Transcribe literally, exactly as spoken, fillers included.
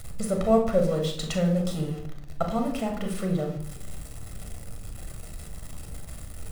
is the poor privilege to turn the key upon the captive freedom